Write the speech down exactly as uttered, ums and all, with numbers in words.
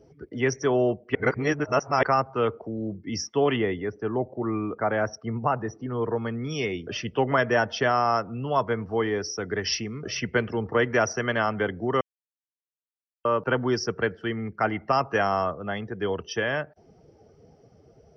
Este o piatră destacată cu istorie, este locul care a schimbat destinul României și tocmai de aceea nu avem voie să greșim și pentru un proiect de asemenea anvergură trebuie să prețuim calitatea înainte de orice.